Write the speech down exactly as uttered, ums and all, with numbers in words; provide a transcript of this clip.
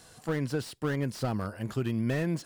offerings this spring and summer, including men's